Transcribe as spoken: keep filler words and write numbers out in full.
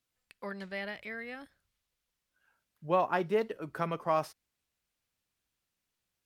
or Nevada area? Well, I did come across